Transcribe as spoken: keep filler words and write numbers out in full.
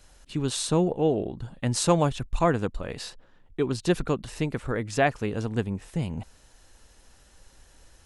She was so old and so much a part of the place, it was difficult to think of her exactly as a living thing.